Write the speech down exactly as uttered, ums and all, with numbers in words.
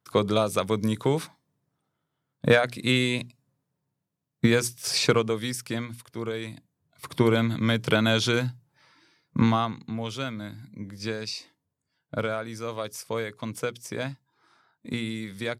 tylko dla zawodników, jak i jest środowiskiem, w, której, w którym my, trenerzy, ma, możemy gdzieś realizować swoje koncepcje i w jak,